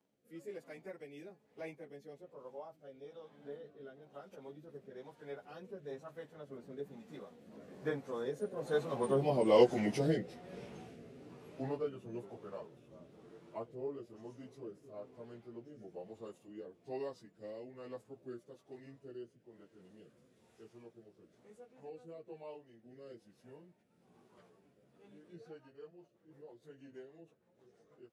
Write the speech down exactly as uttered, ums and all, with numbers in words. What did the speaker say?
Difícil, está intervenida. La intervención se prorrogó hasta enero del año entrante. Hemos dicho que queremos tener antes de esa fecha una solución definitiva. Dentro de ese proceso nosotros hemos hablado con mucha gente. Uno de ellos son los cooperados. A todos les hemos dicho exactamente lo mismo. Vamos a estudiar todas y cada una de las propuestas con interés y con detenimiento. Eso es lo que hemos hecho. No se ha tomado ninguna decisión y, y seguiremos, y no, seguiremos